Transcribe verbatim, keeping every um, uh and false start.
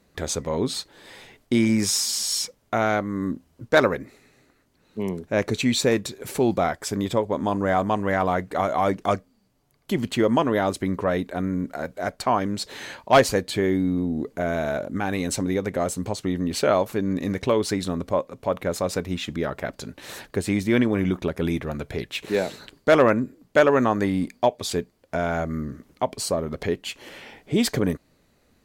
I suppose, is um, Bellerin. Because mm. uh, you said fullbacks, and you talk about Monreal. Monreal, I, I, I give it to you. Monreal's been great, and at, at times, I said to uh, Manny and some of the other guys, and possibly even yourself, in, in the closed season on the po- podcast, I said he should be our captain because he's the only one who looked like a leader on the pitch. Yeah, Bellerin, Bellerin on the opposite um, opposite side of the pitch, he's coming in.